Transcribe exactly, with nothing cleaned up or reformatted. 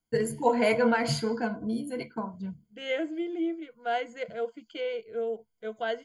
Escorrega, machuca, misericórdia. Deus me livre, mas eu fiquei, eu, eu quase